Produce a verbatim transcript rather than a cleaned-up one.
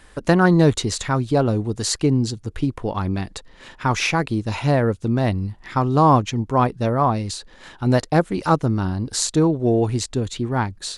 But then I noticed how yellow were the skins of the people I met, how shaggy the hair of the men, how large and bright their eyes, and that every other man still wore his dirty rags.